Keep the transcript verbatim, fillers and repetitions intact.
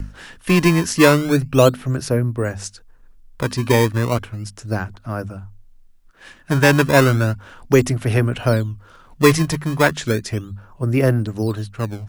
feeding its young with blood from its own breast, but he gave no utterance to that either. And then of Eleanor, waiting for him at home, waiting to congratulate him on the end of all his trouble.